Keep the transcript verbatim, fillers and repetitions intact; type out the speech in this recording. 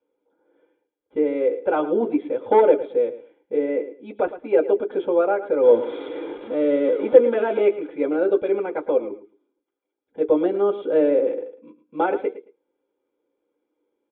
Και τραγούδισε, χόρεψε, ε, είπε αστεία, το έπαιξε σοβαρά, ξέρω εγώ. Ε, ήταν η μεγάλη έκπληξη για μένα, δεν το περίμενα καθόλου. Επομένως, ε, μ' άρεσε...